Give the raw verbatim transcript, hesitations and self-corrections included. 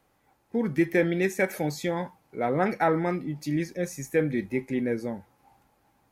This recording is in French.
Pour déterminer cette fonction, la langue allemande utilise un système de déclinaison.